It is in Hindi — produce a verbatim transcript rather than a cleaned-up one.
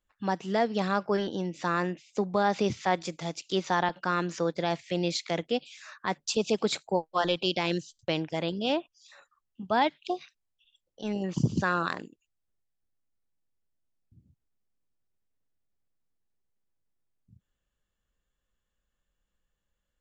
मतलब यहाँ कोई इंसान सुबह से सज धज के सारा काम सोच रहा है, फिनिश करके अच्छे से कुछ क्वालिटी टाइम स्पेंड करेंगे। बट इंसान।